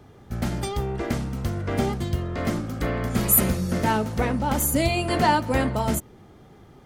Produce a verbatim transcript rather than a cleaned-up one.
Sing about Grandpa, sing about Grandpa.